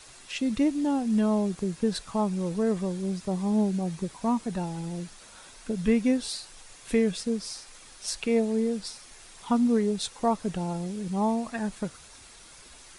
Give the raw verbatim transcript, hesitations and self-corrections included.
She did not know that this Congo River was the home of the crocodile, the biggest, fiercest, scariest, hungriest crocodile in all Africa.